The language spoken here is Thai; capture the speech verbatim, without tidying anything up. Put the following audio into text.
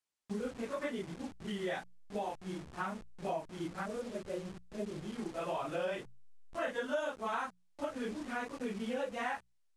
ลึกเนี่ยก็เป็นอย่างนี้ทุกทีอ่ะบอกกี่ครั้งบอกกี่ครั้งเรื่องมันเป็นเป็นอย่างนี้อยู่ตลอดเลยเมื่อไหร่จะเลิกวะคนอื่นผู้ชายคนอื่นมีเยอะแยะ